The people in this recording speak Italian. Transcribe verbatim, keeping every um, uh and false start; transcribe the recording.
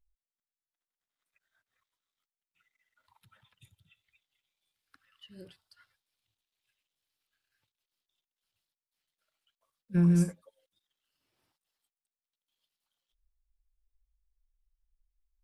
Certo. Mh-mh.